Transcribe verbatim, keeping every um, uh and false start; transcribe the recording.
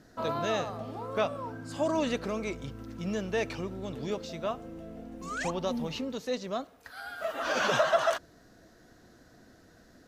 때문에 그러니까 서로 이제 그런 게 이, 있는데 결국은 우혁 씨가 저보다 더 힘도 세지만